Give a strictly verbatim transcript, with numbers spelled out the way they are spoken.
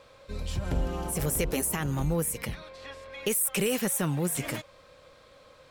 Se você pensar numa música, escreva essa música.